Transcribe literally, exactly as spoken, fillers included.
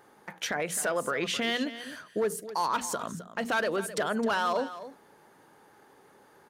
Trice celebration was awesome. I thought it was done well.